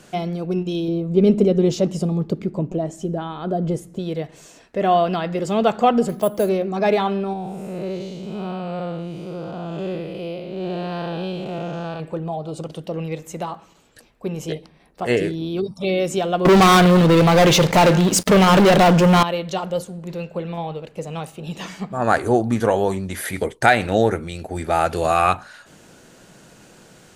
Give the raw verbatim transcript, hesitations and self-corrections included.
quindi ovviamente gli adolescenti sono molto più complessi da, da gestire, però no, è vero, sono d'accordo sul fatto che magari hanno in quel modo, soprattutto all'università, quindi sì, E, infatti oltre sì, al lavoro umano uno deve magari cercare di spronarli a ragionare già da subito in quel modo, perché sennò è finita. ma, ma io mi trovo in difficoltà enormi in cui vado a